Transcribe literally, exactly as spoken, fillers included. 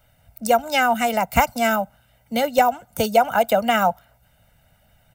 Giống nhau hay là khác nhau? Nếu giống thì giống ở chỗ nào?